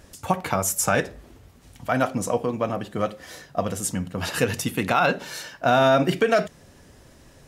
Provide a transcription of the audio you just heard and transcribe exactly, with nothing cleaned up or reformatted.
Podcast-Zeit. Weihnachten ist auch irgendwann, habe ich gehört, aber das ist mir mittlerweile relativ egal. Ähm, ich bin da